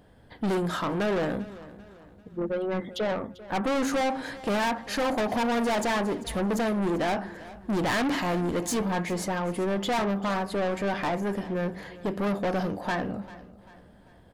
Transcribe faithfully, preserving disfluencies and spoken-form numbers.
领航的人，我觉得应该是这样，而不是说给他生活框框架架子全部在你的你的安排你的计划之下，我觉得这样的话就这个孩子可能也不会活得很快乐。